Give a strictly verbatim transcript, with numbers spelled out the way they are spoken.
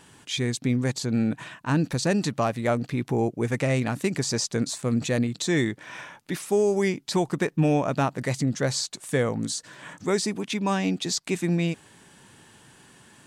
She has been written and presented by the young people with, again, I think assistance from Jenny too. Before we talk a bit more about the Getting Dressed films, Rosie, would you mind just giving me